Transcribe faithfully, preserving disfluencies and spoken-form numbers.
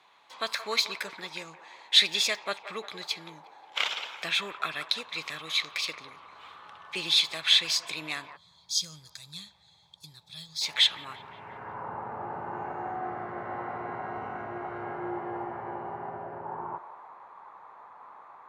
Подхвостников надел, шестьдесят подпруг натянул. Тажур араки приторочил к седлу. Пересчитав шесть стремян, сел на коня и направился к шаману.